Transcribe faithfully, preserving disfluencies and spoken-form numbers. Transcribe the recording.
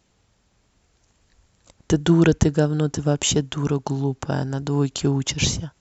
ты дура ты говно ты вообще дура глупая на двойке учишься